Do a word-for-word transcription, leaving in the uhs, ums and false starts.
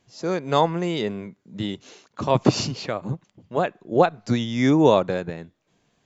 So normally in the coffee shop, what what do you order then?